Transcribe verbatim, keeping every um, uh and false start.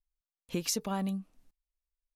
Heksebrænding.